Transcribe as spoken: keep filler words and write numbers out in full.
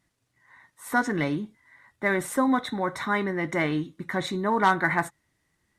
Suddenly, there is so much more time in the day because she no longer has